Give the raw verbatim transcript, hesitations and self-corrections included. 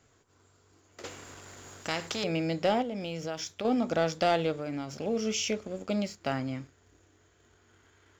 какими медалями и за что награждали военнослужащих в афганистане